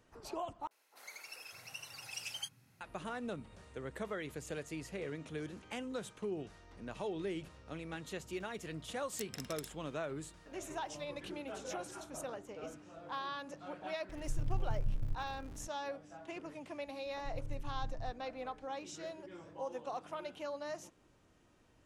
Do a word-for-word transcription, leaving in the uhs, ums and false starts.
Behind them, the recovery facilities here include an endless pool. In the whole league, only Manchester United and Chelsea can boast one of those. This is actually in the Community Trust facilities, and we open this to the public. Um, so people can come in here if they've had uh, maybe an operation or they've got a chronic illness.